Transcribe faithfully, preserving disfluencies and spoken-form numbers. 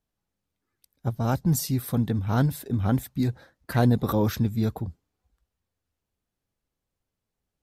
Erwarten Sie von dem Hanf im Hanfbier keine berauschende Wirkung.